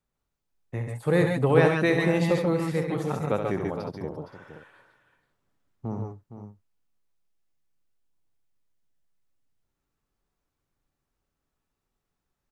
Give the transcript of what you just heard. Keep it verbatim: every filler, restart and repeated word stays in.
え、それどうやって転職成功したんですかっていうのがちょっと。うん。うん。